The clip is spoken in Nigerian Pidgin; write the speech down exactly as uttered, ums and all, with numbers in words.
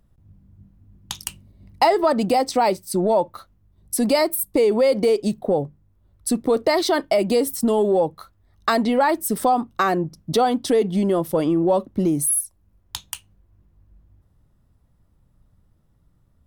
Everybody get right to work, to get pay wey dey equal, to protection against no work, and the right to form and join trade union for im workplace.